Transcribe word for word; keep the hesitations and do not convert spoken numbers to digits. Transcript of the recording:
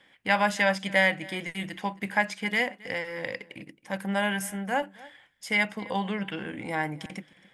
Yavaş yavaş giderdi, gelirdi. Top birkaç kere e, takımlar arasında şey yapıl olurdu yani gidip